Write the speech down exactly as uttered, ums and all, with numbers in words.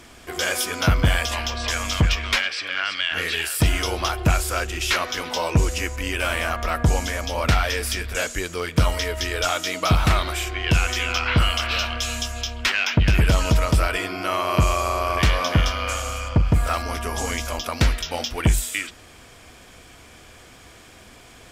Veste na média, como se eu não tivesse na média. Mereci uma taça de champ e um colo de piranha pra comemorar esse trap doidão e virado em Bahamas. Virado em Bahamas. Viramos transar e não. Tá muito ruim, então tá muito bom por isso.